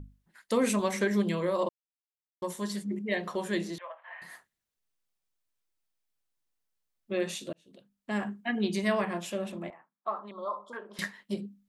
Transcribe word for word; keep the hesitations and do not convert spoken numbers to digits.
都是什么水煮牛肉、什么夫妻肺片、口水鸡这种。对，是的，是的。那那你今天晚上吃了什么呀？哦，你没有，就是你你